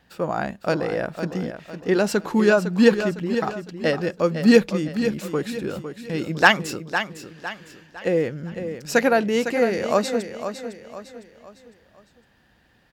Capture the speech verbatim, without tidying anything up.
for mig at lære, fordi ellers så kunne jeg virkelig blive ramt af det, og virkelig blive frygtstyret i lang tid. Øhm, så kan der ligge også hos